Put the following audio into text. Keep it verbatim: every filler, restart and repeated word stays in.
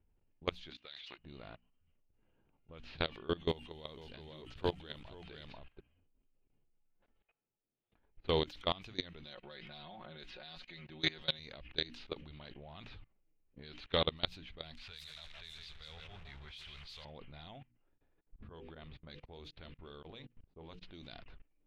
Let's just actually do that. Let's have Ergo go out and go out program program update. So it's gone to the internet right now, and it's asking, do we have any updates that we might want? It's got a message back saying an update is available. Do you wish to install it now? Programs may close temporarily, so let's do that.